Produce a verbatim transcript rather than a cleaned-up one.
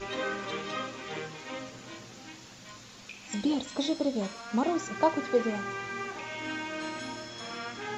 сбер скажи привет маруся как у тебя дела